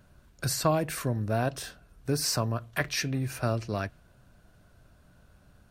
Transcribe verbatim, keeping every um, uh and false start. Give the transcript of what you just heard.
Aside from that, this summer actually felt like